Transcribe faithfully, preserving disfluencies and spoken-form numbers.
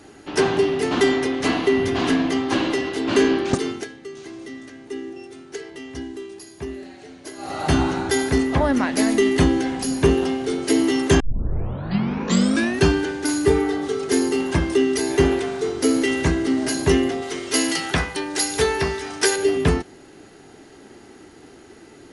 二维码亮一。